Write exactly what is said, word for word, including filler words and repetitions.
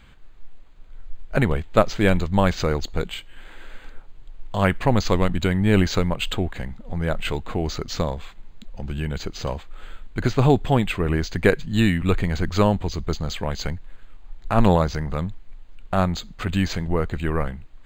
Anyway, that's the end of my sales pitch. I promise I won't be doing nearly so much talking on the actual course itself, on the unit itself, because the whole point really is to get you looking at examples of business writing, analysing them, and producing work of your own.